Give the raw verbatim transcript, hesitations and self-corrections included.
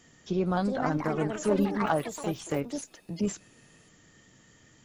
jemand anderen zu lieben als sich selbst. Dies